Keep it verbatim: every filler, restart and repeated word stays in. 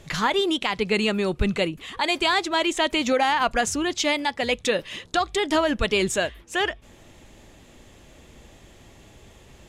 ઘારીની category અમે open કરી અને ત્યાં જ મારી સાથે જોડાયા આપણા સુરત શહેરના collector doctor Dhaval Patel sir. Sir,